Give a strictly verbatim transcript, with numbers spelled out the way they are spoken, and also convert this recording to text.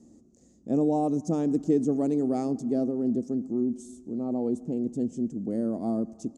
And a lot of the time, the kids are running around together in different groups. We're not always paying attention to where our particular